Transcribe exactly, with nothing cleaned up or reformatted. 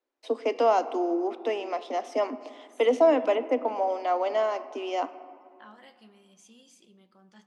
sujeto a tu gusto e imaginación. Pero eso me parece como una buena actividad. Ahora que me decís y me contás